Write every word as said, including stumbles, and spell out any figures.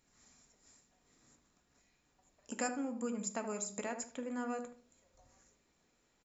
и как мы будем с тобой разбираться кто виноват